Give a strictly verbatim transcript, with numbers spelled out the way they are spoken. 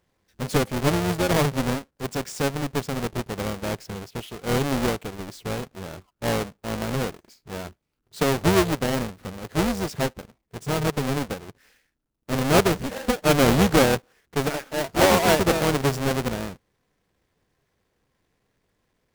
And so if you want to use that argument, it's like seventy percent of the people that aren't vaccinated, especially or in New York at least, right? Yeah. Are, are minorities. Yeah. So who are you banning from? Like, who is this helping? It's not helping anybody. And another thing, I know, you go, because I, I, I, I, I to the point of this is never going to end.